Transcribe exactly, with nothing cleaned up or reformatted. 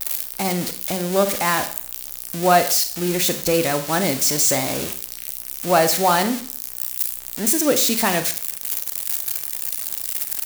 and and look at what leadership data wanted to say was, one, and this is what she kind of